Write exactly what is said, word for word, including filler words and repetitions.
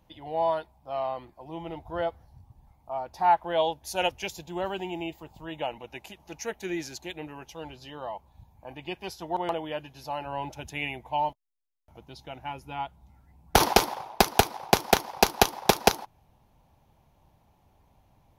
that you want, um, aluminum grip, uh, tack rail set up just to do everything you need for three gun. But the, key, the trick to these is getting them to return to zero. And to get this to work, we had to design our own titanium comp, but this gun has that.